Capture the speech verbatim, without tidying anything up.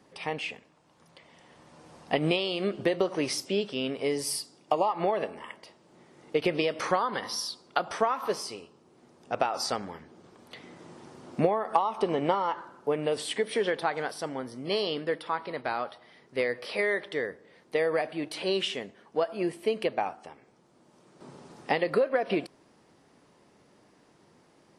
tension. A name, biblically speaking, is a lot more than that. It can be a promise, a prophecy about someone. More often than not, when the Scriptures are talking about someone's name, they're talking about their character, their reputation, what you think about them. And a good reputation